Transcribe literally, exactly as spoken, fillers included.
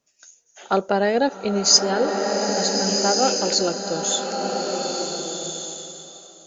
El paràgraf inicial esmentava els lectors.